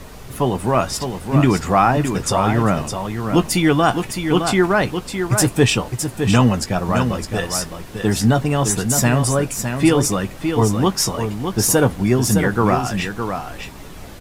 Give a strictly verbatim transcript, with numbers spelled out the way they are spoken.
full of rust, full of rust into a drive into a that's drive all your own. All your own. Look to your left. Look to your, Look left. To your right. Look to your right. It's official. It's official. No one's got a ride, no like, this. ride like this. There's nothing else There's that nothing sounds else like, that sounds feels like, like feels or, like looks like or looks the set of wheels, in, your set of wheels in your garage.